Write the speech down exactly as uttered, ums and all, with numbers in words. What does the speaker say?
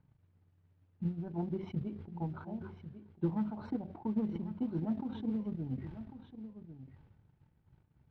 Nous avons décidé, au contraire, de renforcer la progressivité de l'impôt sur le revenu.